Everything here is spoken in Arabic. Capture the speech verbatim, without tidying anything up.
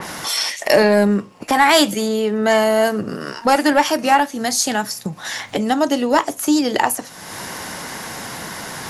أم، كان عادي ما برضو الواحد بيعرف يمشي نفسه. انما دلوقتي للأسف